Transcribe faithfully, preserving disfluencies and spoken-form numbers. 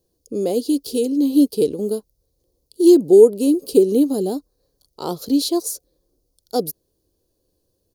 میں یہ کھیل نہیں کھیلوں گا۔ یہ بورڈ گیم کھیلنے والا آخری شخص اب